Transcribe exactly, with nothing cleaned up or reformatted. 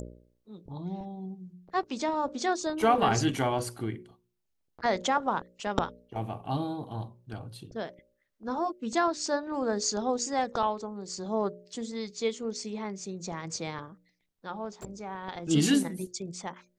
嗯，哦，它比较比较深入 Java 还是 JavaScript？呃 ，Java Java Java，啊啊，了解。对，然后比较深入的时候是在高中的时候，就是接触 C 和 C 加加，然后参加呃即兴能力竞赛。